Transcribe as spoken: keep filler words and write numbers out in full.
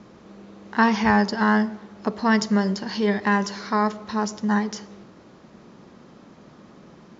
I had an appointment here at half past nine.